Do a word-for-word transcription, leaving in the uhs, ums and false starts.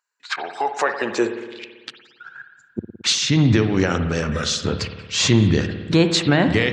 Çok fakülte. Şimdi uyanmaya başladım. Şimdi. Geç mi? Geç.